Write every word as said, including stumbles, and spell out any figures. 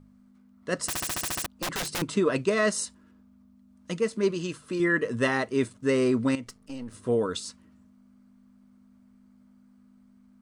That's interesting, too. I guess, I guess maybe he feared that if they went in force,